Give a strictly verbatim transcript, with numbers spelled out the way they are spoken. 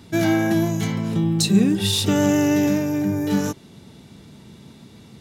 to share.